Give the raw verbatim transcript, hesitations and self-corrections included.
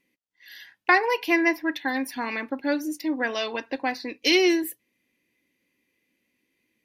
Finally, Kenneth returns home and proposes to Willow with the question, Is